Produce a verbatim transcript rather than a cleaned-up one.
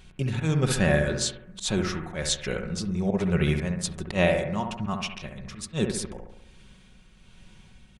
In home affairs, social questions, and the ordinary events of the day, not much change was noticeable.